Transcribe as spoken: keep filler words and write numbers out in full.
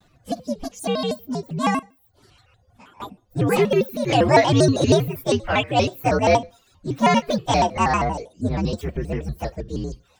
Sticky pictures, make notes. You wonder if there, well, I mean, it is a state park, right? So that you kind of think that, uh, you know, nature preserves and stuff would be